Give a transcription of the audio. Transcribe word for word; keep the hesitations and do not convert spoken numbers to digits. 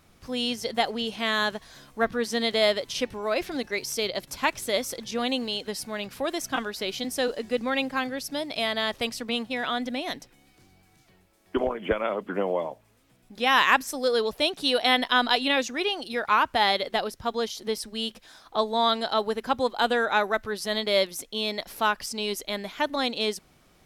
Pleased that we have Representative Chip Roy from the great state of Texas joining me this morning for this conversation. So uh, good morning, Congressman, and uh, thanks for being here on demand. Good morning, Jenna. I hope you're doing well. Yeah, absolutely. Well, thank you. And, um, you know, I was reading your op-ed that was published this week along uh, with a couple of other uh, representatives in Fox News, and the headline is,